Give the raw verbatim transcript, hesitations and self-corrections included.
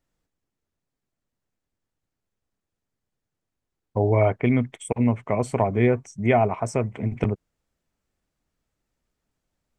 هو كلمة تصنف كأسرع ديت دي على حسب انت